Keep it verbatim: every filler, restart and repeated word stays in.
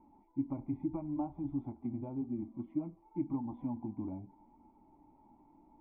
y participan más en sus actividades de difusión y promoción cultural.